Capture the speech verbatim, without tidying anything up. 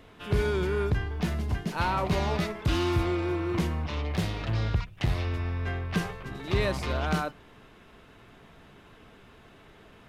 I want you. Yes, I